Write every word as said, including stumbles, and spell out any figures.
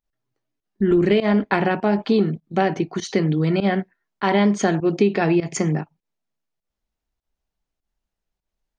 Lurrean harrapakin bat ikusten duenean, harantz albotik abiatzen da.